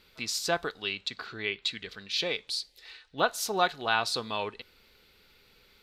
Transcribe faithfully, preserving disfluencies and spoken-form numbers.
these separately to create two different shapes. Let's select lasso mode